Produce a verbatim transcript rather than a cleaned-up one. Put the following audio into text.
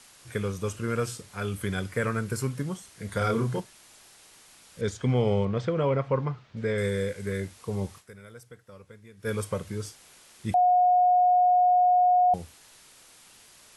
que los dos primeros al final quedaron antes últimos en cada grupo. Es como, no sé, una buena forma de, de como tener al espectador pendiente de los partidos. Y